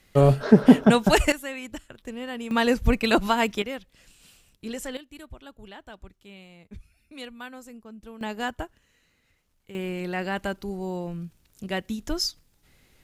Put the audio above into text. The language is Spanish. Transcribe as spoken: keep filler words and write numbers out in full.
No. No puedes evitar tener animales porque los vas a querer. Y le salió el tiro por la culata porque mi hermano se encontró una gata. Eh, la gata tuvo gatitos